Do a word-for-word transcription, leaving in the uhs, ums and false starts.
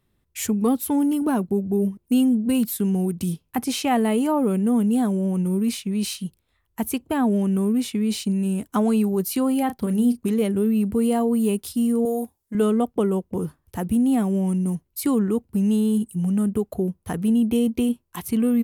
ṣùgbọ́n tún nígbà gbogbo ní ń gbé ìtumọ̀ òdì. A ti ṣe àlàyé ọ̀rọ̀ náà ní àwọn ọ̀nà oríṣiríṣi, àti pé àwọn ọ̀nà oríṣiríṣi ni àwọn ìwò tí ó yàtọ̀ ní ìpìlẹ̀ lórí bóyá ó yẹ kí ó lọ lọ́pọ̀lọpọ̀ tàbí ní àwọn ọ̀nà tí ò lópin ní ìmúnádóko tàbí ní déédéé, àti lórí